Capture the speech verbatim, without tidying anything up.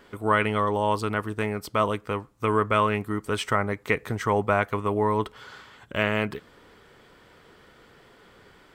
writing our laws and everything. It's about like the the rebellion group that's trying to get control back of the world. And